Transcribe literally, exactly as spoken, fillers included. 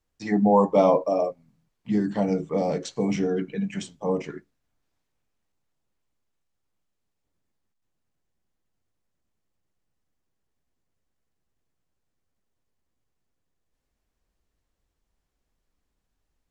to hear more about um, your kind of uh, exposure and interest in poetry.